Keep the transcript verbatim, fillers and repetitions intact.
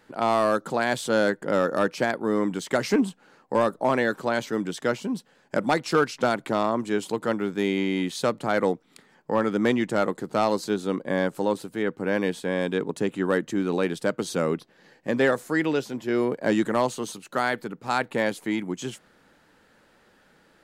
our class, uh, our, our chat room discussions, or our on-air classroom discussions at mike church dot com. Just look under the subtitle or under the menu title, Catholicism and Philosophia Perennis, and it will take you right to the latest episodes. And they are free to listen to. Uh, you can also subscribe to the podcast feed, which is